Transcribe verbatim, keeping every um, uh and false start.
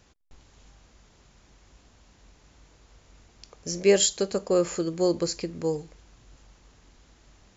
сбер что такое футбол баскетбол